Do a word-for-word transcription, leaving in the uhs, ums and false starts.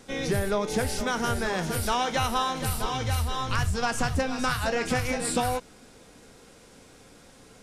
جلو چشم همه ناگهان از وسط معرکه این صوت